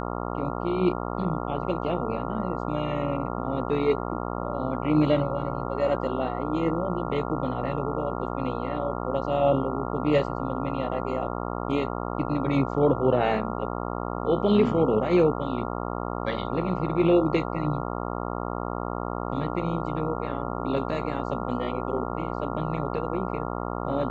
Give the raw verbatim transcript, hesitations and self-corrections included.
क्योंकि आजकल क्या हो गया ना इसमें, अ, जो ये ड्रीम इलेवन वगैरह चल रहा है, ये ना मतलब बेवकूफ़ बना रहे हैं लोगों को, और कुछ भी नहीं है। और थोड़ा सा लोगों को भी ऐसे समझ में नहीं आ रहा कि यार ये कितनी बड़ी फ्रॉड हो रहा है, मतलब ओपनली फ्रॉड हो हम्म। रहा है ये, ओपनली। वही। लेकिन फिर भी लोग देखते नहीं हैं, समझते नहीं इन चीज़ों को, कि हाँ लगता है कि हाँ सब बन जाएंगे करोड़पति, सब बनने होते तो भाई फिर